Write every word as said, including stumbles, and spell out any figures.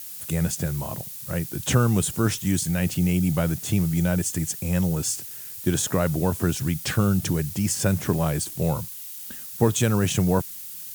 Afghanistan model, right? The term was first used in nineteen eighty by the team of United States analysts to describe warfare's return to a decentralized form. Fourth generation warfare